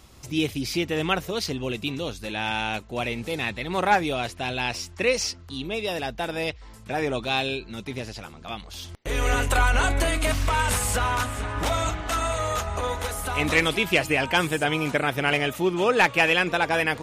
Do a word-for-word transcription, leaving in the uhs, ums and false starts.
diecisiete de marzo es el boletín dos de la cuarentena. Tenemos radio hasta las tres y media de la tarde. Radio local, noticias de Salamanca. Vamos. Entre noticias de alcance también internacional en el fútbol, la que adelanta la cadena